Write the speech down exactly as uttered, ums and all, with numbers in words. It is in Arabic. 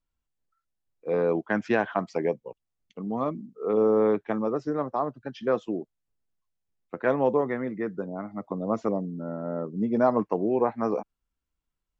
آه، وكان فيها خمسه جت برضه. المهم آه، كان المدرسه دي لما اتعملت ما كانش ليها سور، فكان الموضوع جميل جدا. يعني احنا كنا مثلا آه، بنيجي نعمل طابور، احنا